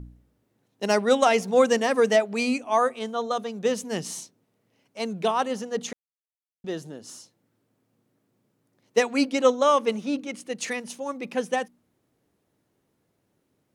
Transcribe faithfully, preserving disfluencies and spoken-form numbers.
And I realize more than ever that we are in the loving business. And God is in the transforming business. That we get to love and He gets to transform because that's